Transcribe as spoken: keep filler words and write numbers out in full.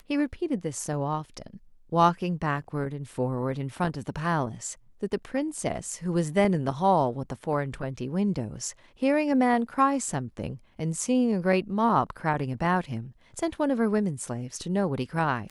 He repeated this so often, walking backward and forward in front of the palace, that the princess, who was then in the hall with the four and twenty windows, hearing a man cry something and seeing a great mob crowding about him, sent one of her women slaves to know what he cried.